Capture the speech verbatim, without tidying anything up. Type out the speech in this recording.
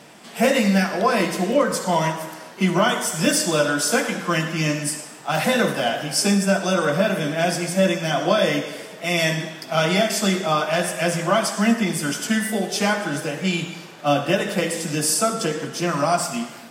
Heading that way towards Corinth, he writes this letter, Second Corinthians, ahead of that. He sends that letter ahead of him as he's heading that way. And uh, he actually, uh, as, as he writes Corinthians, there's two full chapters that he uh, dedicates to this subject of generosity.